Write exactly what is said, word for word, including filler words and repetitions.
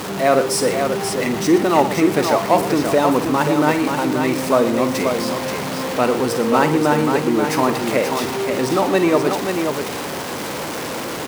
out at sea, out at sea. And juvenile kingfisher often found with mahi-mahi underneath floating objects. But it was the mahi-mahi that we were trying to catch. There's not many of it.